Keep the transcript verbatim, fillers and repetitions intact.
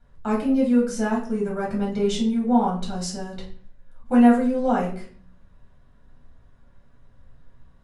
"I can give you exactly the recommendation you want," I said. "Whenever you like."